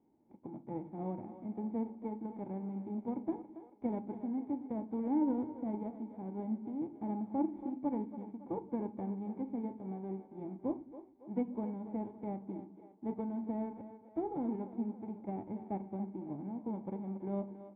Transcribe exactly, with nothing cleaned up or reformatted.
como te ves ahora. Entonces, ¿qué es lo que realmente importa? Que la persona que esté a tu lado se haya fijado en ti, a lo mejor sí por el físico, pero también que se haya tomado el tiempo de conocerte a ti, de conocer todo lo que implica estar contigo, ¿no? Como por ejemplo,